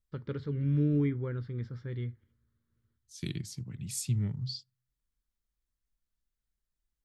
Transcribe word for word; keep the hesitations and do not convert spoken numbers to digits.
Los actores son muy buenos en esa serie. Sí, sí, buenísimos.